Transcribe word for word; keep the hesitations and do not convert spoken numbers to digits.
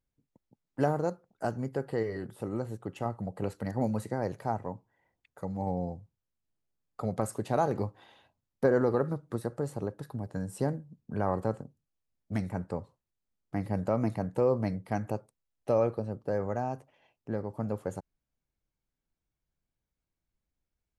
La verdad, admito que solo las escuchaba como que los ponía como música del carro, como, como para escuchar algo. Pero luego me puse a prestarle pues como atención. La verdad, me encantó. Me encantó, me encantó, me encanta todo el concepto de Brad. Luego cuando fue